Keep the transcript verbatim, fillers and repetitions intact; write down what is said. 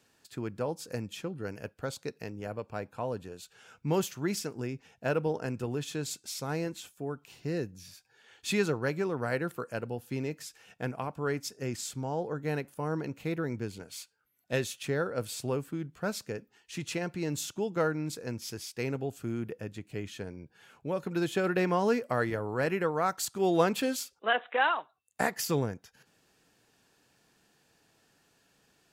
to adults and children at Prescott and Yavapai colleges. Most recently, Edible and Delicious Science for Kids. She is a regular writer for Edible Phoenix and operates a small organic farm and catering business. As chair of Slow Food Prescott, she champions school gardens and sustainable food education. Welcome to the show today, Molly. Are you ready to rock school lunches? Let's go. Excellent.